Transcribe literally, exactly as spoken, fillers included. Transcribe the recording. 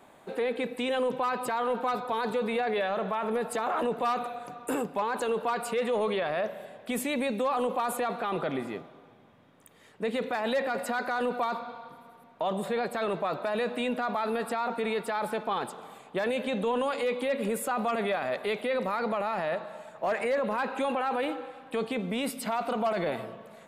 देखते हैं कि तीन अनुपात चार अनुपात पाँच जो दिया गया है और बाद में चार अनुपात पाँच अनुपात छः जो हो गया है, किसी भी दो अनुपात से आप काम कर लीजिए। देखिए पहले कक्षा का अनुपात और दूसरे कक्षा का अनुपात, पहले तीन था बाद में चार, फिर ये चार से पाँच, यानी कि दोनों एक एक हिस्सा बढ़ गया है, एक एक भाग बढ़ा है। और एक भाग क्यों बढ़ा भाई? क्योंकि बीस छात्र बढ़ गए हैं।